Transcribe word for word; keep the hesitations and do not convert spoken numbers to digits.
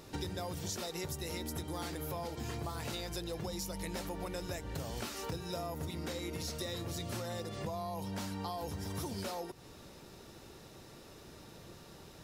Your nose, you sled hips to hips to grind and fold. My hands on your waist like I never wanna let go. The love we made each day was incredible. Oh, who knows?